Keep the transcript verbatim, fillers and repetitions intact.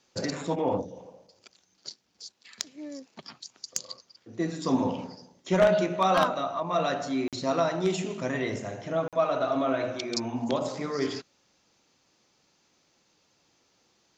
Tezi somo. Tezi somo. Kira ki pala ta amala ji shala nyeshu karere sa. Kira pala ta amala ki most favorite.